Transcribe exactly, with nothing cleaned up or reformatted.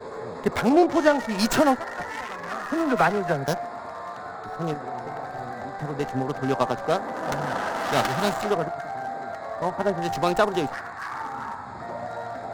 방문 포장지 이천 원 손님들 많이 오잖아요. 손님 밑으로 내 주먹으로 돌려가가지고 야, 너 화장실 찔러가지고 어 화장실에 주방이 짜부러져 있어.